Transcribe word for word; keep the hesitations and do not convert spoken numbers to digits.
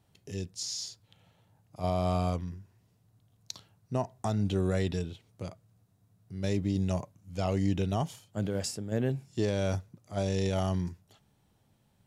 it's um, not underrated, but maybe not valued enough. Underestimated? Yeah. I um,